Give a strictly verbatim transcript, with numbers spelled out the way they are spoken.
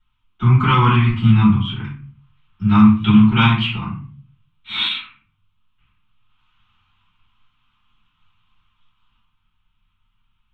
どのくらい割引になるのそれ。なん、どのくらいの期間？